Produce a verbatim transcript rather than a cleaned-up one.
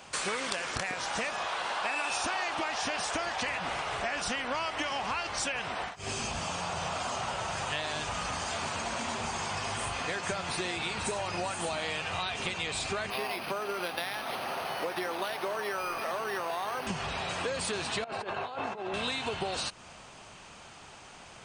Through that pass tip, and a save by Shesterkin as he robbed Johansson. And here comes the, he's going one way, and uh, can you stretch any further than that with your leg or your, or your arm? This is just an unbelievable